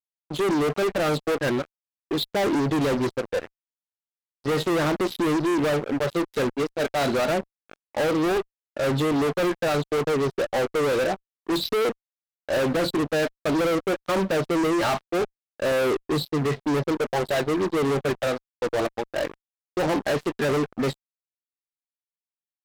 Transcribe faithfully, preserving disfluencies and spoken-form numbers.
जो local transport है ना उसका यूटिलाइजेशन करें। जैसे यहाँ पे सीएनजी बसें चलती है सरकार द्वारा, और वो जो लोकल ट्रांसपोर्ट है जैसे ऑटो वगैरह, उससे दस रुपए पंद्रह रुपए कम पैसे में ही आपको उस डेस्टिनेशन पे पहुंचा देंगे जो लोकल ट्रांसपोर्ट वाला पहुंचाएगा। तो हम ऐसे ट्रेवल